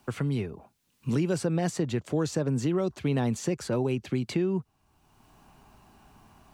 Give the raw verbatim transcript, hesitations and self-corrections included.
from you. Leave us a message at four seven zero, three nine six, zero eight three two